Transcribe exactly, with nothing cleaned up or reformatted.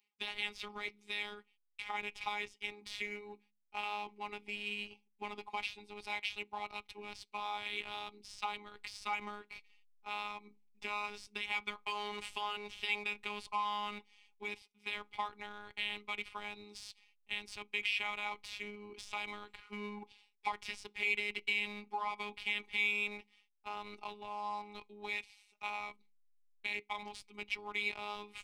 that answer right there kind of ties into uh, one of the one of the questions that was actually brought up to us by um, Cymerk. Cymerk, um, does they have their own fun thing that goes on with their partner and buddy friends? And so big shout out to Cymerk, who participated in Bravo campaign um, along with uh, almost the majority of